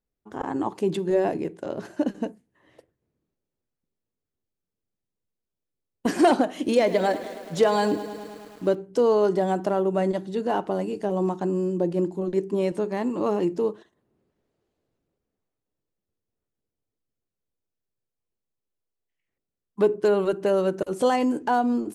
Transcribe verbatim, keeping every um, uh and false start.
Kan oke juga gitu. Iya, jangan jangan betul, jangan terlalu banyak juga apalagi kalau makan bagian kulitnya itu kan. Wah, itu betul betul betul. Selain em,